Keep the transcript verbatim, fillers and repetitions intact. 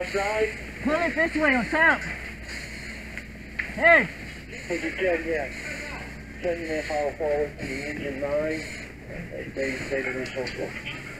Drive. Pull it this way or south. Hey! Take your ten, yeah. ten and a half hour forward from the engine nine. They say the results.